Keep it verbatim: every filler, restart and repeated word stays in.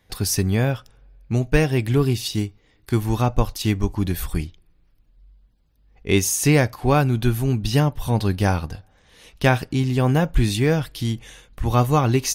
Notre Seigneur, mon Père est glorifié que vous rapportiez beaucoup de fruits. Et c'est à quoi nous devons bien prendre garde, car il y en a plusieurs qui, pour avoir l'extérieur